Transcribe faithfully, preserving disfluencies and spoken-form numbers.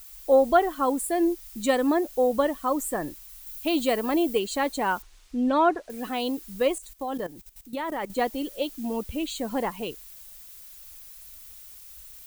Oberhausen German Oberhausen हे Germany देशाच्या Nordrhein-Westfalen या राज्यातील एक मोठे शहर आहे.